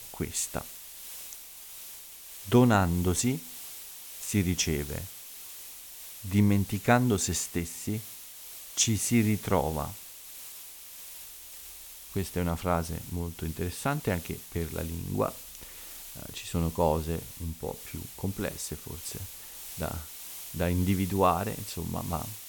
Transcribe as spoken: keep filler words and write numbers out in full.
questa. Donandosi si riceve, dimenticando se stessi ci si ritrova. Questa è una frase molto interessante anche per la lingua. Eh, ci sono cose un po' più complesse forse da, da individuare, insomma, ma